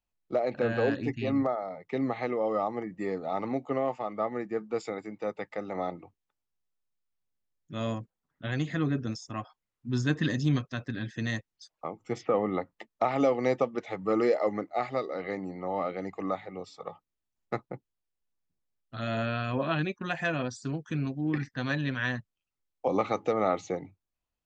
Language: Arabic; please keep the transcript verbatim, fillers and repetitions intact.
لا انت انت آه، قلت ايه تاني؟ كلمة كلمة حلوة قوي، عمرو دياب. انا ممكن اقف عند عمرو دياب ده سنتين تلاتة اتكلم عنه. اه، اغانيه حلوه جدا الصراحه، بالذات القديمه بتاعت الالفينات. او كنت لسه اقول لك احلى اغنية طب بتحبها له ايه، او من احلى الاغاني، ان هو اغانيه كلها حلوة الصراحة. آه، واغانيه كلها حلوه، بس ممكن نقول تملي معاه. والله خدتها من عرساني.